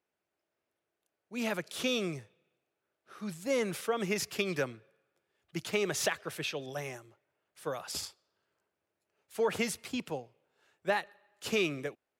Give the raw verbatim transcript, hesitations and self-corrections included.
We have a king who then from his kingdom became a sacrificial lamb for us. For his people, that king that